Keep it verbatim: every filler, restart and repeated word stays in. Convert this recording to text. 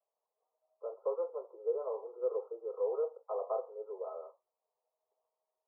Tan sols es mantingueren alguns garrofers i roures a la part més ovada.